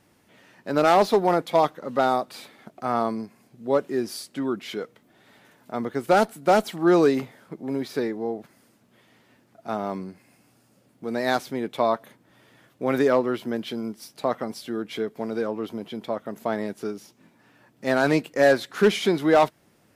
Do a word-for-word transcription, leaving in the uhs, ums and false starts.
And then I also want to talk about um, what is stewardship, um, because that's that's really when we say, well, um, when they asked me to talk, one of the elders mentioned talk on stewardship. One of the elders mentioned talk on finances, and I think as Christians we often